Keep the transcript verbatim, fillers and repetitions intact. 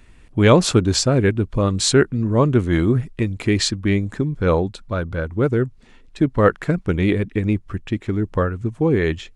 We also decided upon certain rendezvous in case of being compelled by bad weather to part company at any particular part of the voyage,